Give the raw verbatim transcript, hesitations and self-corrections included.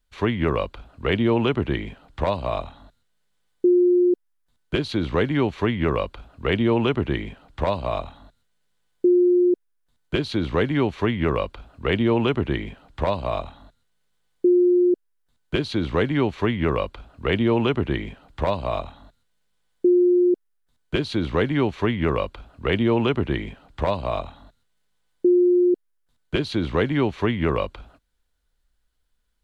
Free Europe, Radio Liberty, Praha. This is Radio Free Europe, Radio Liberty, Praha. This is Radio Free Europe, Radio Liberty, Praha. This is Radio Free Europe, Radio Liberty, Praha. This is Radio Free Europe, Radio Liberty, Praha. This is Radio Free Europe,